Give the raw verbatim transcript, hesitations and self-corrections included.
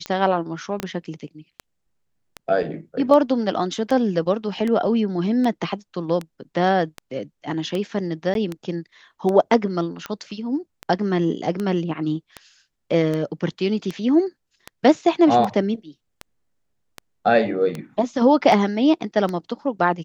يشتغل على المشروع بشكل تكنيكال. ايوه دي ايوه برضو من الأنشطة اللي برضو حلوة قوي ومهمة. اتحاد الطلاب ده, ده أنا شايفة إن ده يمكن هو أجمل نشاط فيهم، أجمل أجمل يعني آه opportunity فيهم، بس احنا مش اه مهتمين بيه. ايوه ايوه بس هو كأهمية، انت لما بتخرج بعد